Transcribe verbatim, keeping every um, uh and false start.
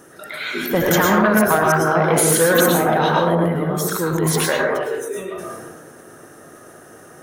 The town of Arsala is served by the Holland Hills School District.